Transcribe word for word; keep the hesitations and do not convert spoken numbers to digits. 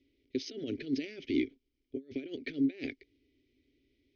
if someone comes after you, or if I don't come back.